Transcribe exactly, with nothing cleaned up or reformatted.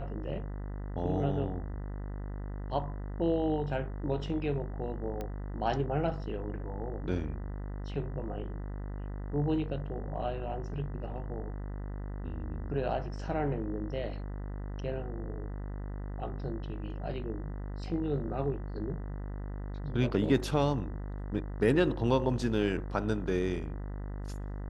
같은데. 그래서 어. 밥도 잘 뭐 챙겨 먹고 뭐 많이 말랐어요. 그리고 네. 체구가 많이. 그거 보니까 또 아유 안쓰럽기도 하고. 음. 그래 아직 살아냈는데 걔는 아무튼 저기 아직은 생존 나고 있거든요. 그러니까 이게 참 매, 매년 건강검진을 받는데